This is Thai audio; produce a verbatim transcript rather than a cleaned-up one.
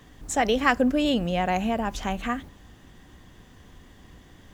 สวัสดีค่ะคุณผู้หญิงมีอะไรให้รับใช้คะ